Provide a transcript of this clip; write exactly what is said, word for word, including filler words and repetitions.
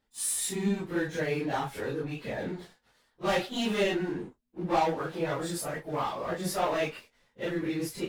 super drained after the weekend. Like, even while working, I was just like, wow. I just felt like everybody was ta-